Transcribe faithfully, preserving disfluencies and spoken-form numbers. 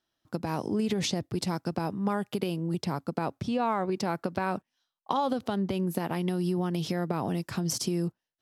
about leadership, we talk about marketing, we talk about P R, we talk about all the fun things that I know you want to hear about when it comes to